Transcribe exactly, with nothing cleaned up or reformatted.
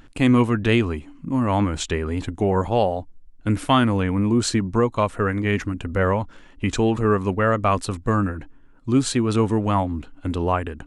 came over daily, or almost daily, to Gore Hall, and finally, when Lucy broke off her engagement to Beryl, he told her of the whereabouts of Bernard. Lucy was overwhelmed and delighted.